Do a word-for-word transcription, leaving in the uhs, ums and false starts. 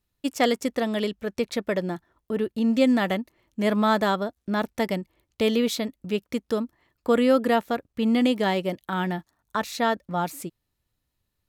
ചലച്ചിത്രങ്ങളിൽ പ്രത്യക്ഷപ്പെടുന്ന ഒരു ഇന്ത്യൻ നടൻ, നിർമ്മാതാവ്, നർത്തകൻ, ടെലിവിഷൻ വ്യക്തിത്വം, കൊറിയോഗ്രാഫർ, പിന്നണി ഗായകൻ ആണ് അർഷാദ് വാർസി.